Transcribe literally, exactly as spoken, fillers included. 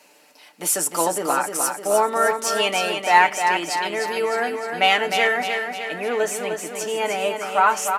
This is Goldilocks, former T N A backstage interviewer, manager, and you're listening to T N A Cross